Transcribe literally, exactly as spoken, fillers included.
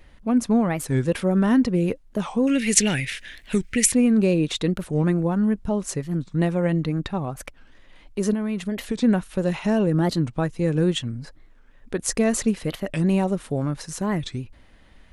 Once more I saw that for a man to be, the whole of his life, hopelessly engaged in performing one repulsive and never-ending task, is an arrangement fit enough for the hell imagined by theologians, but scarcely fit for any other form of society.